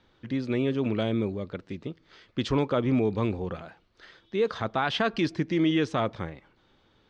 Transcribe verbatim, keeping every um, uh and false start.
नहीं है जो मुलायम में हुआ करती थी, पिछड़ों का भी मोहभंग हो रहा है। तो एक हताशा की स्थिति में ये साथ आए